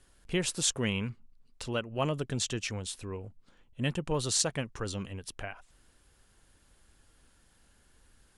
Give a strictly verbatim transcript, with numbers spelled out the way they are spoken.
Pierce the screen to let one of the constituents through, and interpose a second prism in its path.